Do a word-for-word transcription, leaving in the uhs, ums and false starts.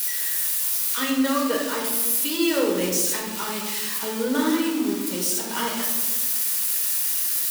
I know that I feel this and I align with this and I